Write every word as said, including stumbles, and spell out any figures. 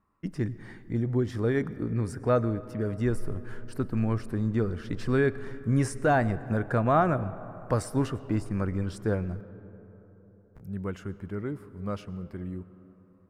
Или любой человек, ну, закладывает тебя в детство, что ты можешь, что не делаешь. И человек не станет наркоманом, послушав песни Моргенштерна. Небольшой перерыв в нашем интервью.